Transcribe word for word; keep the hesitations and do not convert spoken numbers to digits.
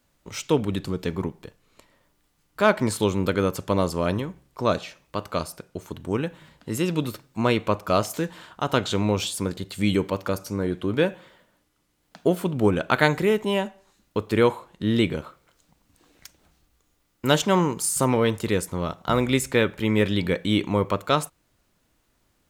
что будет в этой группе? Как несложно догадаться по названию, Clutch, подкасты о футболе. Здесь будут мои подкасты, а также можете смотреть видео-подкасты на ютубе о футболе, а конкретнее о трех лигах. Начнем с самого интересного. Английская премьер-лига и мой подкаст